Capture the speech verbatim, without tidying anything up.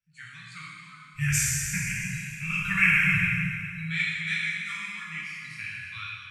Yes. Look around. Maybe, maybe no more needs to be said, but